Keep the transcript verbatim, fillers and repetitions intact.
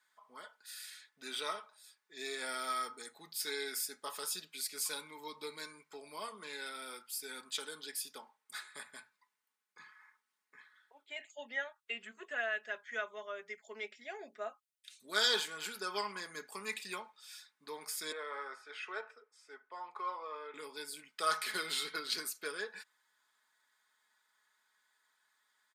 Ouais, déjà. Et euh, bah, écoute, c'est, c'est pas facile puisque c'est un nouveau domaine pour moi, mais euh, c'est un challenge excitant. Ok, trop bien. Et du coup, t'as, t'as pu avoir euh, des premiers clients ou pas? Ouais, je viens juste d'avoir mes, mes premiers clients, donc c'est, euh, c'est chouette. C'est pas encore euh, le résultat que je- j'espérais,